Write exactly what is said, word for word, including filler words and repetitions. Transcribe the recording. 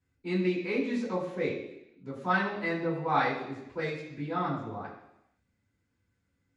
In the ages of faith, the final end of life is placed beyond life.